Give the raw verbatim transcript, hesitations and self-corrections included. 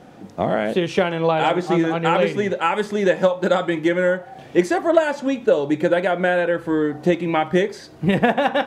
All right. So you're shining a light obviously, on, on your obviously, lady. Obviously, the help that I've been giving her, except for last week, though, because I got mad at her for taking my pics.